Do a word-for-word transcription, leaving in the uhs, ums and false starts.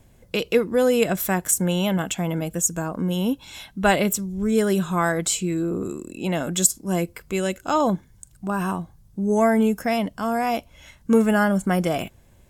it, it really affects me. I'm not trying to make this about me, but it's really hard to, you know, just like be like, oh, wow, war in Ukraine. All right, moving on with my day.